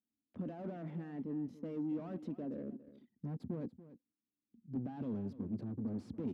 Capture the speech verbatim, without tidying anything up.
put out our hand and say we are together. That's what the battle is, what we talk about is space.